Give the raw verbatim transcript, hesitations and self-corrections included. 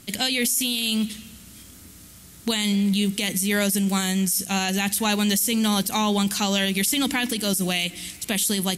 Like, oh, you're seeing when you get zeros and ones. Uh, that's why when the signal, it's all one color, your signal practically goes away, especially like